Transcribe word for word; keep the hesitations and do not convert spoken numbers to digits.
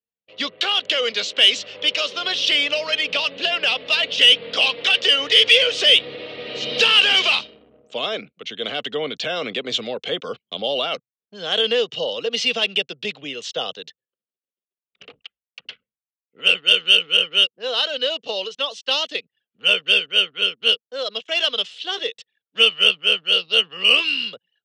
You can't go into space because the machine already got blown up by Jake Cock-a-Doodle Busey. Start over! Fine, but you're gonna have to go into town and get me some more paper. I'm all out. I don't know, Paul. Let me see if I can get the big wheel started. I don't know, Paul. It's not starting. I'm afraid I'm gonna flood it.